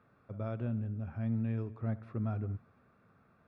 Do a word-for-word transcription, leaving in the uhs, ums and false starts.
Abaddon in the hangnail cracked from Adam.